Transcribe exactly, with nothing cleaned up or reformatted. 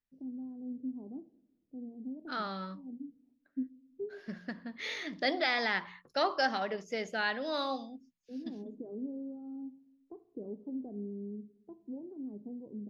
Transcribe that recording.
camera lên khi hộp á, tại vì em thấy rất là ờ. Tính ra là có cơ hội được xuề xòa đúng không? Đúng rồi, kiểu như tắt kiểu không cần tắt bốn năm ngày không gội